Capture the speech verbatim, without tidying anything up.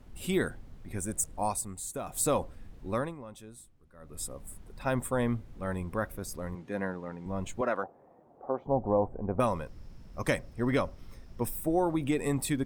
here because it's awesome stuff. So learning lunches, regardless of the time frame, learning breakfast, learning dinner, learning lunch, whatever, personal growth and development. Okay, here we go. Before we get into the